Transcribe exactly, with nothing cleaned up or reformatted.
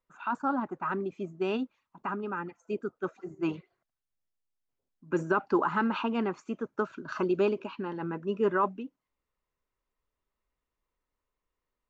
حصل هتتعاملي فيه ازاي، هتتعاملي مع نفسية الطفل ازاي. بالظبط، واهم حاجة نفسية الطفل. خلي بالك احنا لما بنيجي نربي.